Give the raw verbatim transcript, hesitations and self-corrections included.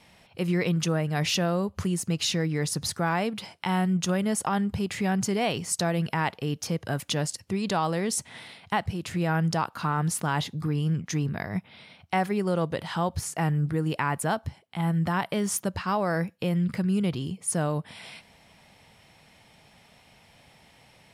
If you're enjoying our show, please make sure you're subscribed and join us on Patreon today, starting at a tip of just three dollars at patreon.com slash green dreamer. Every little bit helps and really adds up, and that is the power in community. So